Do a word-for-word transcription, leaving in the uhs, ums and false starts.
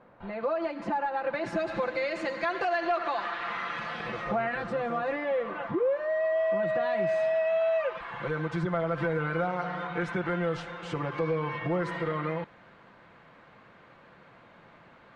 Me voy a hinchar a dar besos porque es el canto del loco. Buenas noches, Madrid. ¿Cómo estáis? Oye, muchísimas gracias, de verdad. Este premio es sobre todo vuestro, ¿no?